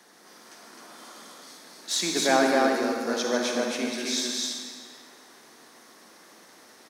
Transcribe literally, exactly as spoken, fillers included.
See the value of the resurrection of Jesus.